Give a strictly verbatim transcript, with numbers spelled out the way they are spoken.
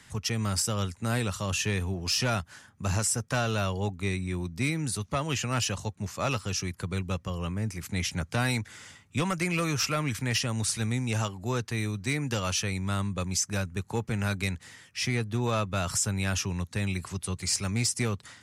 חודשי מאסר על תנאי לאחר שהורשע בהסתה להרוג יהודים. זאת פעם ראשונה שהחוק מופעל אחרי שהוא התקבל בפרלמנט לפני שנתיים. יום הדין לא יושלם לפני שהמוסלמים יהרגו את היהודים, דרש האימאם במסגד בקופנהגן, שידוע באכסניה שהוא נותן לקבוצות אסלאמיסטיות.